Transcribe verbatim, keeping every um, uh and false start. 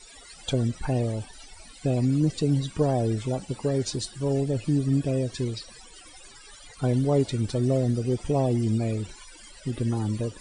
turned pale, there knitting his brows like the greatest of all the heathen deities. "I am waiting to learn the reply you made," he demanded.